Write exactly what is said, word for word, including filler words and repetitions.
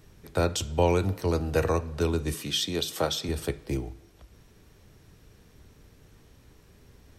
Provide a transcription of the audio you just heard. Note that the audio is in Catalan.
Els afectats volen que l'enderroc de l'edifici es faci efectiu.